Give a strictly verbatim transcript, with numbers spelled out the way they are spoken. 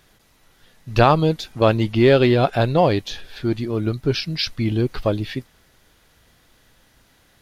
Damit war Nigeria erneut für die Olympischen Spiele qualifiziert.